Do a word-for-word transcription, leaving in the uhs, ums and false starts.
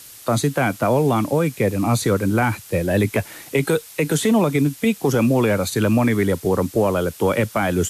sitä, että ollaan oikeiden asioiden lähteellä. Eli eikö, eikö sinullakin nyt pikkusen muljera sille moniviljapuuron puolelle tuo epäilys,